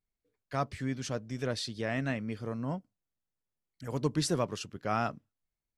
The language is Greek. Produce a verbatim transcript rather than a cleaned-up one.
κάποιου είδους αντίδραση για ένα ημίχρονο. Εγώ το πίστευα προσωπικά.